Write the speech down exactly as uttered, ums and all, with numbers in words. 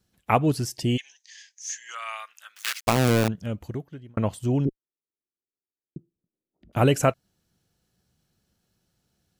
Abosystem für ähm, sehr spannende äh, Produkte, die man noch so nicht. Alex hat